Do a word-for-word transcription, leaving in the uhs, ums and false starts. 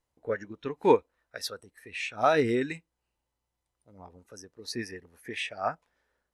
o código trocou. Aí você vai ter que fechar ele. Vamos lá, vamos fazer para vocês verem. Eu vou fechar.